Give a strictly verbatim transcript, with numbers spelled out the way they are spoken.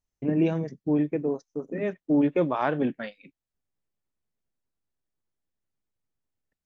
Finally हम school के दोस्तों से स्कूल के बाहर मिल पाएंगे।